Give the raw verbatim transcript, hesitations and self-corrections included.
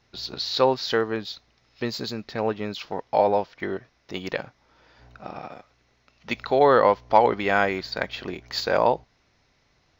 self-service business intelligence for all of your data. Uh, the core of Power B I is actually Excel.